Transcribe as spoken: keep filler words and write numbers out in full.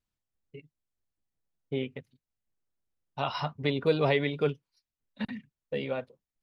ठीक है। हाँ हाँ बिल्कुल भाई बिल्कुल। सही बात है।